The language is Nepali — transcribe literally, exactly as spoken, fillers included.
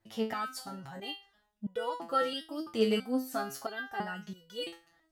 लेखेका छन् भने डब गरिएको तेलुगु संस्करणका लागि गीत